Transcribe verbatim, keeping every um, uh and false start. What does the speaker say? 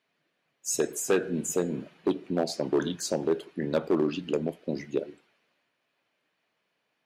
Cette scène scène hautement symbolique semble être une apologie de l'amour conjugal.